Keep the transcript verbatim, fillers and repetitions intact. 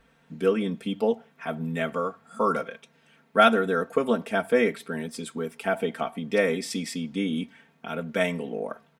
billion people have never heard of it. Rather, their equivalent cafe experience is with Cafe Coffee Day, C C D, out of Bangalore.